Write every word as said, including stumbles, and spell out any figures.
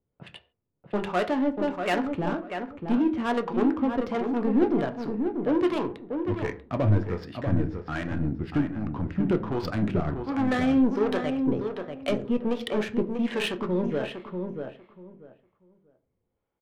Und heute heißt das ganz klar, digitale Grundkompetenzen gehören dazu. Unbedingt. Okay, aber heißt das, ich kann jetzt einen bestimmten Computerkurs einklagen? Nein, so direkt nicht. Es geht nicht um spezifische Kurse.